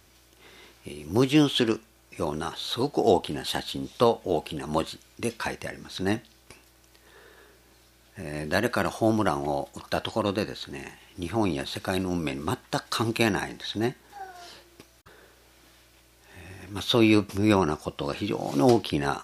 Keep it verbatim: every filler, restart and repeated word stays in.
矛盾するようなすごく大きな写真と大きな文字で書いてありますね。えー、誰からホームランを打ったところでですね、日本や世界の運命に全く関係ないんですね。えーまあ、そういうようなことが非常に大きな